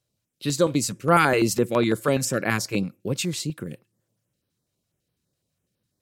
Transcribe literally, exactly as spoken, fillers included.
Just don't be surprised if all your friends start asking, what's your secret?